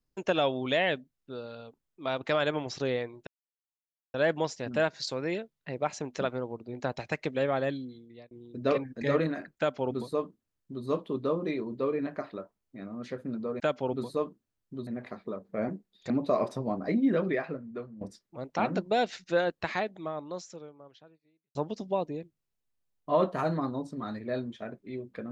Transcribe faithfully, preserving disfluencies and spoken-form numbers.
انت لو لاعب آه، ما بتكلم عن لعبه مصريه يعني، انت لاعب مصري مم. هتلعب في السعوديه هيبقى احسن من تلعب هنا برضه، انت هتحتك بلعيبه على الاقل يعني الدو... كان الدوري كان هناك تلعب في اوروبا. بالظبط. بالظبط، والدوري والدوري هناك احلى. يعني انا شايف ان الدوري تلعب في اوروبا. بالظبط. بالظبط هناك احلى، فاهم؟ كمتعه. آه طبعا اي دوري احلى من الدوري المصري. ما انت عندك تمام. بقى في في اتحاد مع النصر، ما مش عارف ايه، ظبطوا في بعض يعني. اه، اتعاد مع النصر مع الهلال مش عارف ايه والكلام